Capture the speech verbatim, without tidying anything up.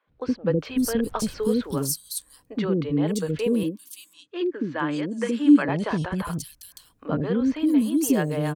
اس بچے پر افسوس ہوا جو ڈنر بفے میں ایک زائد دہی بڑا چاہتا تھا مگر اسے نہیں دیا گیا۔